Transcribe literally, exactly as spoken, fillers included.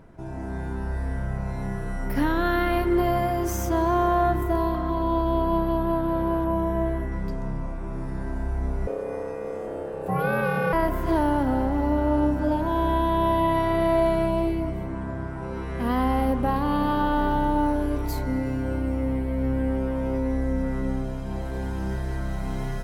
Kindness of the heart, breath of life, I bow to.